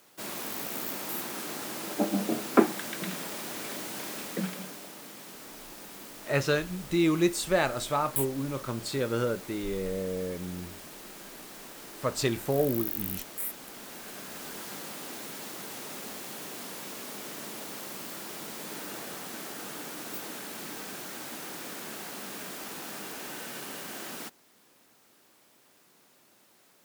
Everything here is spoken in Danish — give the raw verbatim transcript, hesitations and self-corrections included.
Altså, det er jo lidt svært at svare på, uden at kommentere, hvad hedder det, øh, fortælle forud i.